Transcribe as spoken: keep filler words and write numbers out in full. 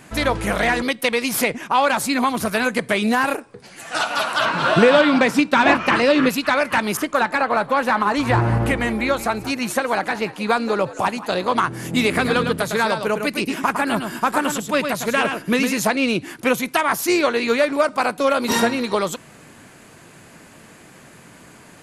que realmente me dice, ahora sí nos vamos a tener que peinar. Le doy un besito a Berta, le doy un besito a Berta, me seco la cara con la toalla amarilla que me envió Santini y salgo a la calle esquivando los palitos de goma y dejando el auto estacionado. Pero Peti, acá no, acá no se puede estacionar, me dice Zanini. Pero si está vacío, le digo, y hay lugar para todos lados, me dice Zanini con los...